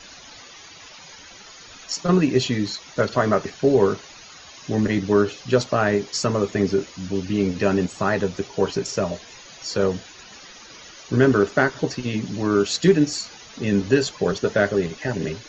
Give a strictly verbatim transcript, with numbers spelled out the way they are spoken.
Some of the issues that I was talking about before were made worse just by some of the things that were being done inside of the course itself. So remember, faculty were students in this course, the Faculty Academy,